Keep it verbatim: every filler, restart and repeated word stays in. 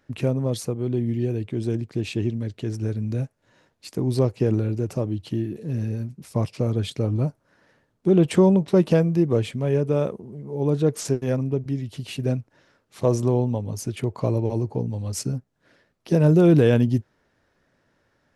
İmkanı varsa böyle yürüyerek, özellikle şehir merkezlerinde, işte uzak yerlerde tabii ki e, farklı araçlarla. Böyle çoğunlukla kendi başıma ya da olacaksa yanımda bir iki kişiden fazla olmaması, çok kalabalık olmaması. Genelde öyle yani.